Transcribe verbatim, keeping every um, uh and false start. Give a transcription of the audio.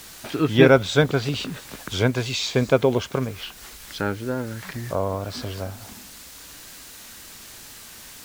E era duzentos e sessenta dólares por mês. Já ajudava aqui. Ora, se ajudava.